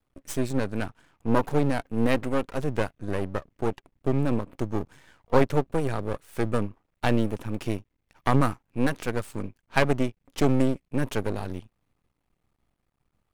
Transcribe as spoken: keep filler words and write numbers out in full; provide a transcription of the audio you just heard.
ꯁꯤꯖꯤꯟꯅꯗꯨꯅ ꯃꯈꯣꯏꯅ ꯅꯦꯠꯋꯥꯔꯛ ꯑꯗꯨꯗ ꯂꯩꯕ ꯄꯣꯠ ꯄꯨꯝꯅꯃꯛꯇꯨꯕꯨ ꯑꯣꯏꯊꯣꯛꯄ ꯌꯥꯕ ꯐꯤꯚꯝ ꯑꯅꯤꯗ ꯊꯝꯈꯤ, ꯑꯃ ꯅꯠꯇ꯭ꯔꯒ ꯐꯨꯟ, ꯍꯥꯏꯕꯗꯤ ꯆꯨꯝꯃꯤ ꯅꯠꯇ꯭ꯔꯒ ꯂꯥꯜꯂꯤ꯫